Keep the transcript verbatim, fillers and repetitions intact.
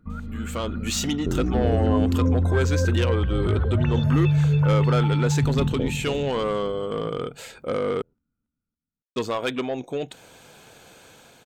du, fin, du simili traitement, traitement croisé, c'est-à-dire de dominante bleue. Euh, voilà, la, la séquence d'introduction euh, euh, dans un règlement de compte